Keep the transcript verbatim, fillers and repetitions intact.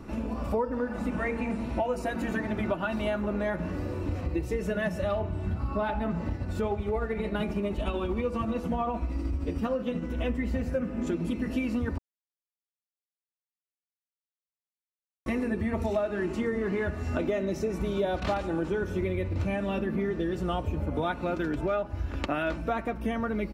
Forward emergency braking, all the sensors are going to be behind the emblem there. This is an S L Platinum, so you are going to get nineteen inch alloy wheels on this model. Intelligent entry system, so keep your keys in your pocket. Into the beautiful leather interior here. Again, this is the uh, Platinum Reserve, so you're going to get the tan leather here. There is an option for black leather as well. Uh, backup camera to make